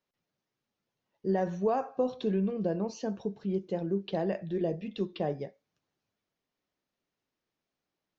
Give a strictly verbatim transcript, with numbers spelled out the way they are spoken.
La voie porte le nom d'un ancien propriétaire local de la butte aux Cailles.